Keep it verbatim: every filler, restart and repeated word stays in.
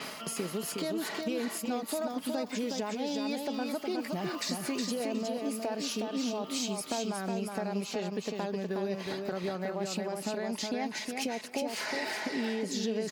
z Jezuskiem, więc no, co roku tutaj przyjeżdżamy i jest to bardzo piękne. Wszyscy idziemy, i starsi, i młodsi, z palmami. Staramy się, żeby te palmy były robione właśnie własnoręcznie, z kwiatków i z żywych